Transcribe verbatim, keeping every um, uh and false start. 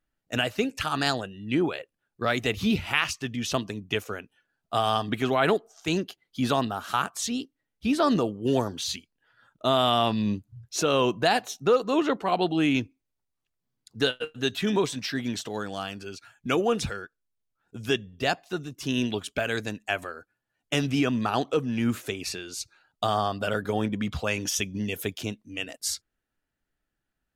And I think Tom Allen knew it, right? That he has to do something different um, because well, I don't think he's on the hot seat. He's on the warm seat. Um, so that's th- those are probably the the two most intriguing storylines. Is no one's hurt, the depth of the team looks better than ever, and the amount of new faces um, that are going to be playing significant minutes.